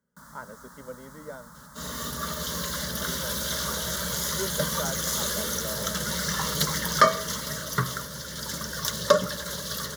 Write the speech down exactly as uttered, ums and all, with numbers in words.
อ่านหนังสือพิมพ์วันนี้หรือยังยื่นจัดการข่าวใหญ่แล้ว